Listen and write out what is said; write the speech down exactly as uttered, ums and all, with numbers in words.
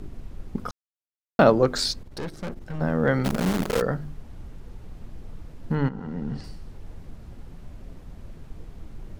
That looks different than I remember. Hmm.